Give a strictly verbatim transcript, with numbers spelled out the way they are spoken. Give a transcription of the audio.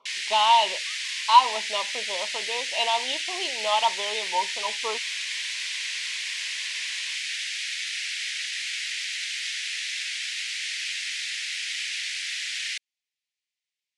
God, I was not prepared for this, and I'm usually not a very emotional person.